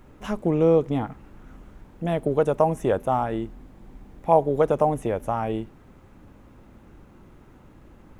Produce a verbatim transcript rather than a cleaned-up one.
ถ้ากูเลิกเนี่ยแม่กูก็จะต้องเสียใจพ่อกูก็จะต้องเสียใจ